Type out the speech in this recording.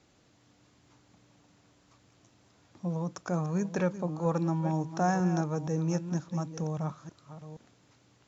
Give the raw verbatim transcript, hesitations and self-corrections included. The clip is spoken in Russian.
лодка выдра по горному алтаю на водометных моторах